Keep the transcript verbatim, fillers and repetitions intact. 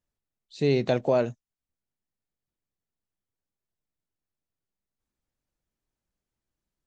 Sí, tal cual.